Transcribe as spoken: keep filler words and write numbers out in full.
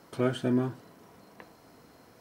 Close them up.